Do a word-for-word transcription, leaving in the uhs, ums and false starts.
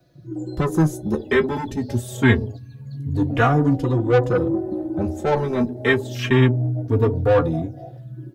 possess the ability to swim. They dive into the water and forming an S shape with a body